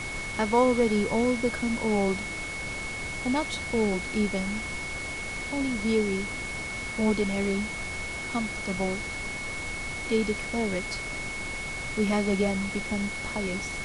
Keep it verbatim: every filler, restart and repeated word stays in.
have already all become old, and not old even, only weary, ordinary, comfortable. They declare it. We have again become pious.